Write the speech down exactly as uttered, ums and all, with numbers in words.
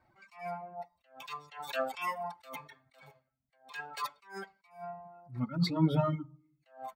Maar ganz langsam